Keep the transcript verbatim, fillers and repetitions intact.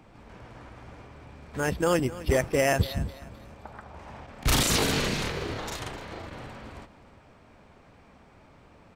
Nice knowing you, jackass.